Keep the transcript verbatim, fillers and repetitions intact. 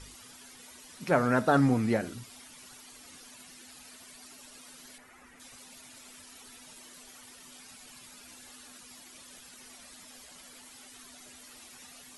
Claro, no era tan mundial.